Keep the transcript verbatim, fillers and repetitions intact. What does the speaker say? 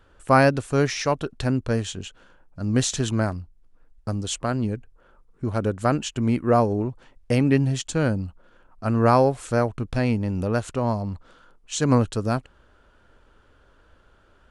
fired the first shot at ten paces, and missed his man, and the Spaniard, who had advanced to meet Raoul, aimed in his turn, and Raoul felt a pain in the left arm, similar to that